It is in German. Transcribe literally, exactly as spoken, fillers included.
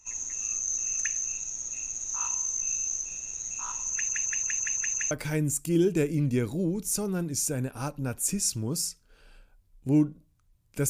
Kein Skill, der in dir ruht, sondern ist eine Art Narzissmus, wo das